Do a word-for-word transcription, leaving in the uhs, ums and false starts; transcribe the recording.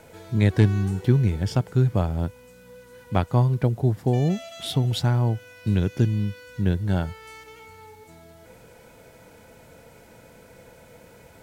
Nghe tin chú Nghĩa sắp cưới vợ, bà con trong khu phố xôn xao, nửa tin nửa ngờ.